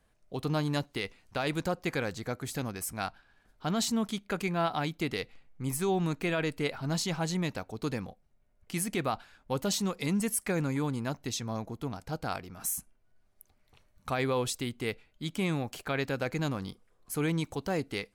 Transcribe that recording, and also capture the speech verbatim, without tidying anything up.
大人になってだいぶ経ってから自覚したのですが、話のきっかけが相手で水を向けられて話し始めたことでも、気づけば私の演説会のようになってしまうことが多々あります。会話をしていて意見を聞かれただけなのに、それに答えて